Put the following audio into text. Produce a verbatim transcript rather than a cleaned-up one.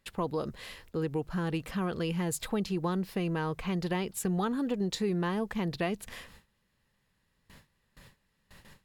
problem. The Liberal Party currently has twenty-one female candidates and one hundred two male candidates.